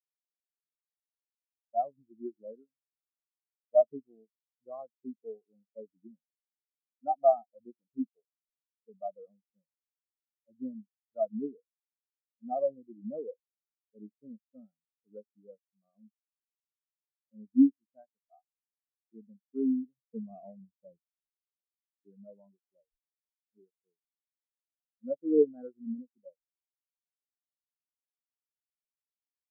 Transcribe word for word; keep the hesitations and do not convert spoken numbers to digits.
thousands of years later, God people, God's people were enslaved again. Not by a different people, but by their own sin. Again, God knew it. And not only did he know it, but he sent his son to rescue us from our own sin. And with Jesus' sacrifice, we have been freed from our own mistakes. We are no longer slaves. We are free. And that's what really matters in a minute today.